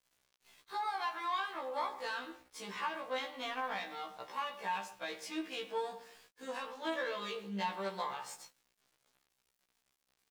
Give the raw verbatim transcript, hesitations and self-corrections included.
Hello everyone, and welcome to How to Win NaNoWriMo, a podcast by two people who have literally never lost.